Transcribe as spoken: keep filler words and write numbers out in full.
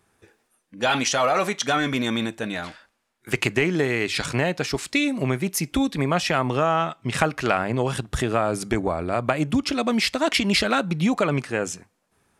גם משאול אלוביץ', גם עם בנימין נתניהו. וכדי לשכנע את השופטים, הוא מביא ציטוט ממה שאמרה מיכל קליין, עורכת בחירה אז בוואלה, בעדות שלה במשטרה, כשהיא נשאלה בדיוק על המקרה הזה.